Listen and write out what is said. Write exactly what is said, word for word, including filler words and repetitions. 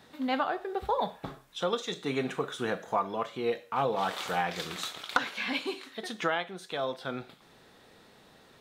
never opened before. So let's just dig into it because we have quite a lot here. I like dragons. Okay. It's a dragon skeleton.